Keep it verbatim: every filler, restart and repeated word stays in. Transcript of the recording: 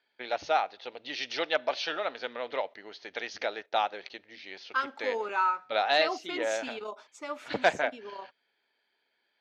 rilassate, insomma, dieci giorni a Barcellona mi sembrano troppi queste tre scallettate, perché tu dici che sono tutte... Ancora? Eh, sei sì, offensivo, eh. sei offensivo.